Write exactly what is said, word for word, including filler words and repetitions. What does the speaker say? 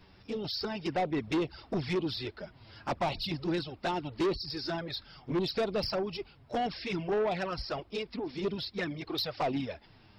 e no sangue da bebê o vírus Zika. A partir do resultado desses exames, o Ministério da Saúde confirmou a relação entre o vírus e a microcefalia.